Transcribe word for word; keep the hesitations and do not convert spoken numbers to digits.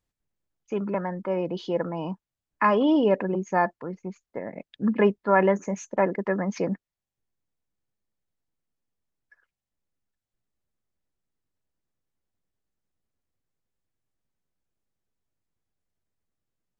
simplemente dirigirme ahí y realizar pues este ritual ancestral que te menciono.